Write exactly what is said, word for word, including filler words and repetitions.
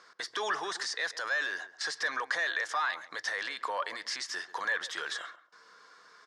Hvis du vil huskes efter valget, så stem lokal erfaring med Tage Leegaard ind i Thisted kommunalbestyrelse.